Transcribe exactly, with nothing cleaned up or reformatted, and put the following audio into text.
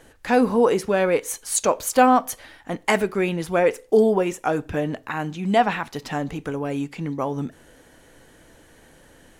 Cohort is where it's stop-start, and Evergreen is where it's always open and you never have to turn people away. You can enrol them.